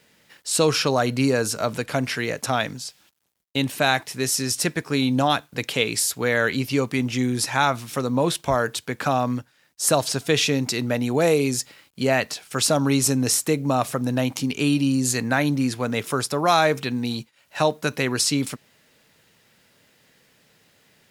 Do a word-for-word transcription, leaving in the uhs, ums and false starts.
social ideas of the country at times. In fact, this is typically not the case, where Ethiopian Jews have, for the most part, become self-sufficient in many ways, yet for some reason the stigma from the nineteen eighties and nineties when they first arrived and the help that they received from